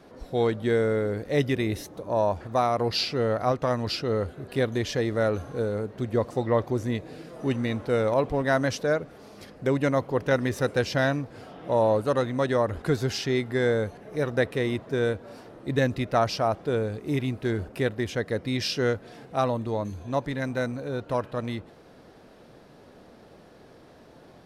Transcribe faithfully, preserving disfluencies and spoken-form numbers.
hogy egyrészt a város általános kérdéseivel tudjak foglalkozni, úgy, mint alpolgármester, de ugyanakkor természetesen az aradi magyar közösség érdekeit, identitását érintő kérdéseket is állandóan napirenden tartani.